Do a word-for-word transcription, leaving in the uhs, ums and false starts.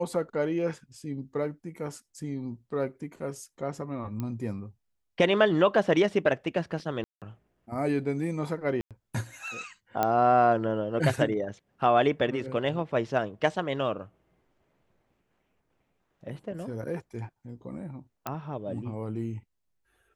o sacarías sin prácticas, sin prácticas caza menor? No entiendo. ¿Qué animal no cazarías si practicas caza menor? Ah, yo entendí, no sacaría. Ah, no, no, no cazarías. Jabalí, perdiz, conejo, faisán. Caza menor. Este, ¿no? Será este, el conejo. Ah, jabalí. Un jabalí.